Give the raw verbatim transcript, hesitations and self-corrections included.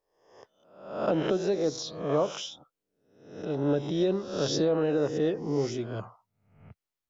En tots aquests llocs transmetien la seva manera de fer música.